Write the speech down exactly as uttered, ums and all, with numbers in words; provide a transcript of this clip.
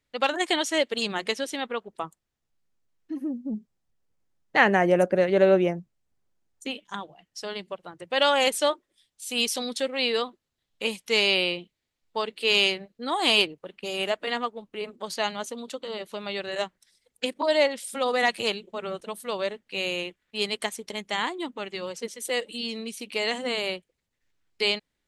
Lo importante es que no se deprima, que eso sí me preocupa. Nada, nada, yo lo creo, yo lo veo bien. Sí, ah, bueno, eso es lo importante. Pero eso sí hizo mucho ruido, este, porque no él, porque él apenas va a cumplir, o sea, no hace mucho que fue mayor de edad. Es por el Flover aquel, por otro Flover que tiene casi treinta años, por Dios, ese, ese, ese- y ni siquiera es de,